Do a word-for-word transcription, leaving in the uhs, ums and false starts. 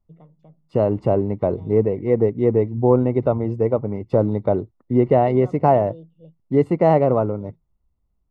निकल चल। चल चल निकल, चल ये देख ये देख ये देख, बोलने की तमीज देख अपनी, चल निकल। ये क्या है, ये चल अब सिखाया है? देख ले। ये सिखाया है घर वालों ने?